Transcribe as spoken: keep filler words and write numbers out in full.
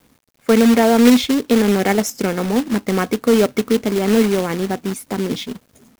Fue nombrado Amici en honor al astrónomo, matemático y óptico italiano Giovanni Battista Amici.